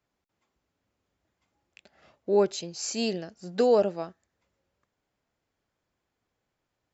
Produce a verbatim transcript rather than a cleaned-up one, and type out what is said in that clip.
очень сильно здорово